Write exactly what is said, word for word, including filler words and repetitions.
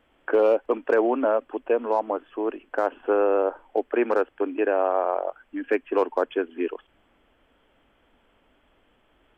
că împreună putem lua măsuri ca să oprim răspândirea infecțiilor cu acest virus.